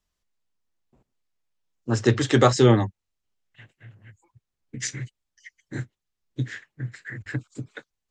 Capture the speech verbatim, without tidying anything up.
Ah, c'était plus que Barcelone, hein.